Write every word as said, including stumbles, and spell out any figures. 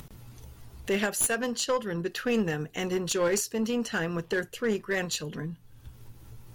They have seven children between them and enjoy spending time with their three grandchildren.